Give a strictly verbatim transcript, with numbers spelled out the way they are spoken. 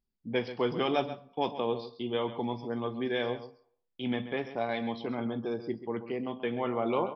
Después veo las fotos y veo cómo se ven los videos y me pesa emocionalmente decir, ¿por qué no tengo el valor